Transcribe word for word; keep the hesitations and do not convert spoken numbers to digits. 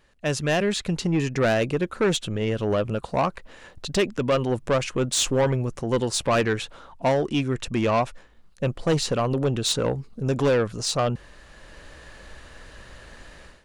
As matters continue to drag, it occurs to me at eleven o'clock to take the bundle of brushwood swarming with the little spiders, all eager to be off, and place it on the windowsill in the glare of the sun.